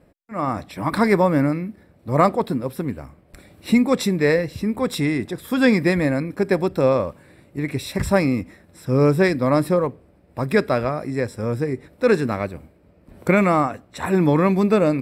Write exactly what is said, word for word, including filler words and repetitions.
정확하게 보면은 노란 꽃은 없습니다. 흰 꽃인데 흰 꽃이 즉 수정이 되면은 그때부터 이렇게 색상이 서서히 노란색으로 바뀌었다가 이제 서서히 떨어져 나가죠. 그러나 잘 모르는 분들은